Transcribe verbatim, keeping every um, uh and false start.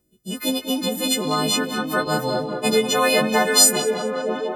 You can visualize it.